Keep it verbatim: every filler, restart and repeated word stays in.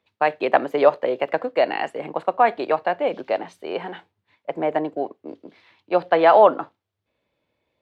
kaikkia tämmöisiä johtajia, ketkä kykenee siihen, koska kaikki johtajat ei kykene siihen. Että meitä niin kuin, johtajia on